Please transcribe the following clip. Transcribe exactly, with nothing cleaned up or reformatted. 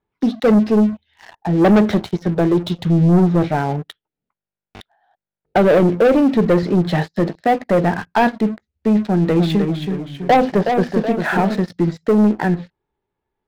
instantly limited his ability to move around. And adding to this injustice, the fact that the R D P foundation of the specific house has been standing